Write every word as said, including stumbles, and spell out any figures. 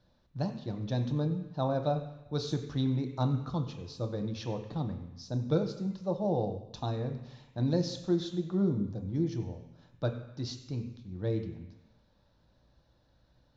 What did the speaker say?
That young gentleman, however, was supremely unconscious of any shortcomings, and burst into the hall, tired and less sprucely groomed than usual, but distinctly radiant.